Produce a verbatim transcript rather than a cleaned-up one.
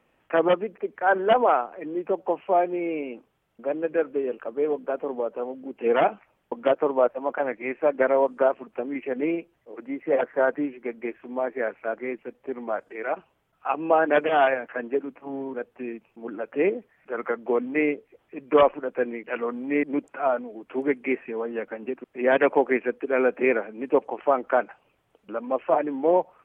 Sababii xiqqaan lama inni tokkoffaan ganna darbe jalqabee waggaa torbaatama guuteera. Waggaa torbaatama kana keessa gara waggaa afurtamii shanii hojii siyaasaatiif gaggeessummaa siyaasaa keessatti hirmaadheera. Amma nagaa kan jedhutu natti mul'ate. Dargaggoonni iddoo fudhatanii dhaloonni nutti aanu utuu gaggeessee wayya kan jedhu yaada koo keessatti dhalateera. Inni tokkoffaan kana. Lammaffaan immoo